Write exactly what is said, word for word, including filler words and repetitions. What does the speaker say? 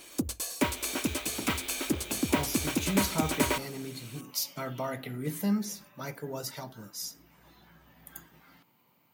As the Jews helped the enemy to hit barbaric rhythms, Michael was helpless.